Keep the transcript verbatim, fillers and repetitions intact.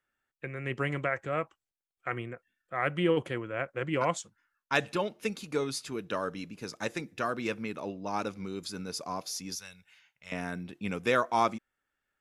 and then they bring him back up. I mean, I'd be okay with that. That'd be awesome. I don't think he goes to a Darby because I think Darby have made a lot of moves in this offseason. And, you know, they're obviously